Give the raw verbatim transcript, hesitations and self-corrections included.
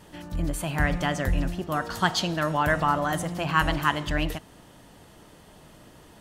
In the Sahara Desert, you know, people are clutching their water bottle as if they haven't had a drink.